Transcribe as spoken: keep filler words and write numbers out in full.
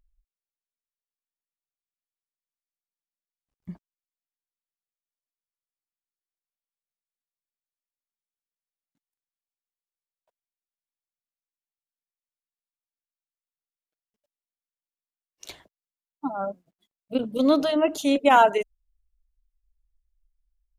Ha, bu- bunu duymak iyi geldi.